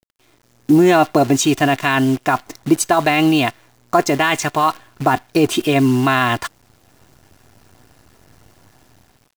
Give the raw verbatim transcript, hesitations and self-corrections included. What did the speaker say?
เมื่อเปิดบัญชีธนาคารกับ Digital Bank เนี่ยก็จะได้เฉพาะบัตร เอ ที เอ็ม มา